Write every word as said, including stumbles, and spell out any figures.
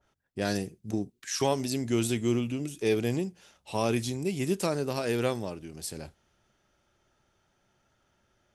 Yani bu şu an bizim gözle görüldüğümüz evrenin haricinde yedi tane daha evren var diyor mesela.